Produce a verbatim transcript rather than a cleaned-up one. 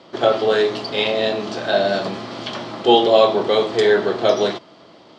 Republic and um, Bulldog were both here. Republic